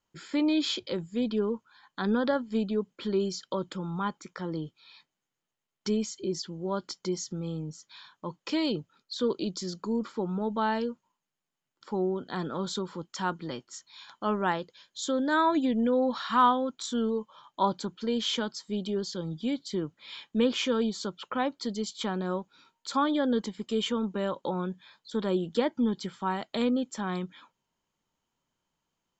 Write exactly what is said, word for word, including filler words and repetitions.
Finish a video, another video plays automatically. This is what this means. Okay, so it is good for mobile phone and also for tablets. All right, so now you know how to autoplay short videos on YouTube. Make sure you subscribe to this channel, turn your notification bell on so that you get notified anytime